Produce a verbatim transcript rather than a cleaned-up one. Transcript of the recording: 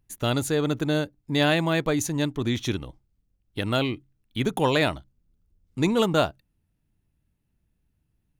അടിസ്ഥാന സേവനത്തിന് ന്യായമായ പൈസ ഞാൻ പ്രതീക്ഷിച്ചിരുന്നു, എന്നാൽ ഇത് കൊള്ളയാണ്. നിങ്ങളെന്താ